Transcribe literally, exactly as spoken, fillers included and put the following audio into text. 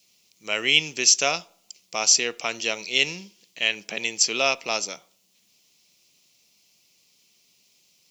Marine Vista, Pasir Panjang Inn, and Peninsula Plaza.